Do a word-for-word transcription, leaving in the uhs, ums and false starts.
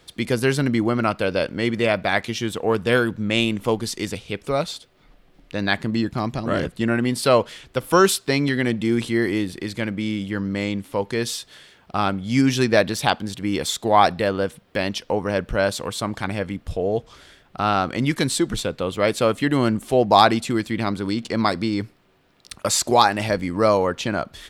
It's because there's going to be women out there that maybe they have back issues or their main focus is a hip thrust. Then that can be your compound right. lift. You know what I mean? So the first thing you're going to do here is is going to be your main focus. Um, usually that just happens to be a squat, deadlift, bench, overhead press, or some kind of heavy pull. Um, and you can superset those, right? So if you're doing full body two or three times a week, it might be a squat and a heavy row or chin up.